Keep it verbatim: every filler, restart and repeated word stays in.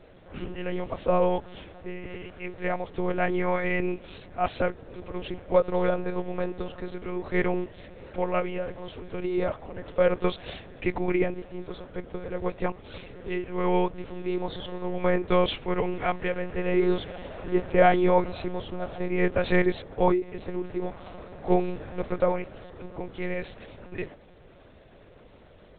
el año pasado, eh, empleamos todo el año en hacer, producir cuatro grandes documentos que se produjeron por la vía de consultorías con expertos que cubrían distintos aspectos de la cuestión. Eh, luego difundimos esos documentos, fueron ampliamente leídos, y este año hicimos una serie de talleres, hoy es el último, con los protagonistas, con quienes... Eh,